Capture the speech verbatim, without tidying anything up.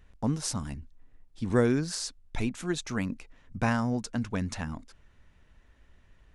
on the sign. He rose, paid for his drink, bowed, and went out.